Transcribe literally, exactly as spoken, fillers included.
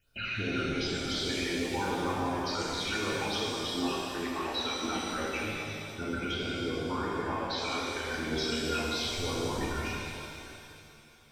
Yeah, that makes sense. The water level is at zero also, it's not three miles up in that direction. And we're just going to do a vertical outside, and we'll say that's twenty-one meters.